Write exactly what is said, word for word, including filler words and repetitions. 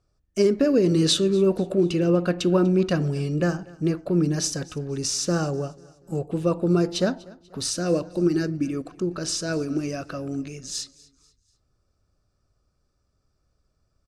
Empewo eno esuubirwa okukuntira wakati wa mita mwenda ne kkumi na ssatu buli ssaawa okuva ku makya ku ssaawa kkumi na bbiri okutuuka ssaawa emu ey'akawungeezi.